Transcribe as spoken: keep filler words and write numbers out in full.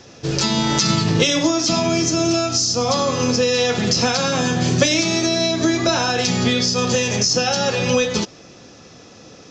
It was always the love songs every time, made everybody feel something inside, and with the